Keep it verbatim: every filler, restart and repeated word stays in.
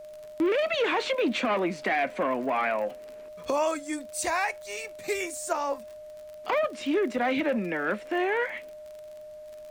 Maybe I should be Charlie's dad for a while. Oh, you tacky piece of... Oh dear, did I hit a nerve there?